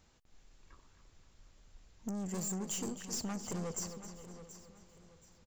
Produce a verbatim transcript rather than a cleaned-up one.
невезучий смотреть